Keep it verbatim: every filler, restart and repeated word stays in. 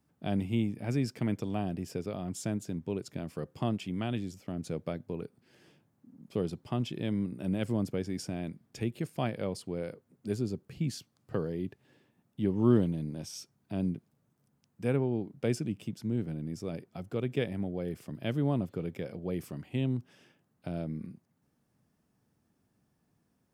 And he, as he's coming to land, he says, oh, I'm sensing bullets going for a punch. He manages to throw himself back. Bullet throws a punch at him. And everyone's basically saying, take your fight elsewhere. This is a peace parade. You're ruining this. And Daredevil basically keeps moving. And he's like, I've got to get him away from everyone. I've got to get away from him. Um,